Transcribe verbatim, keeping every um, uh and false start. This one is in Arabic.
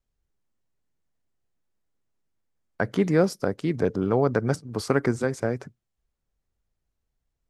اكيد يا اسطى، اكيد اللي هو ده الناس بتبص لك ازاي ساعتها.